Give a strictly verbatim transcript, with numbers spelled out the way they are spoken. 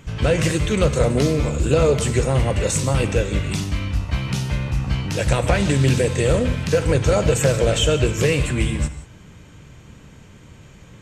Malgré tout notre amour, l'heure du grand remplacement est arrivée. La campagne deux mille vingt et un permettra de faire l'achat de vingt cuivres